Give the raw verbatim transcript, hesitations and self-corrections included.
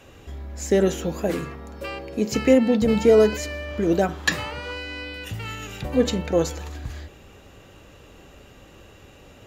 сыр и сухари. И теперь будем делать блюдо. Очень просто.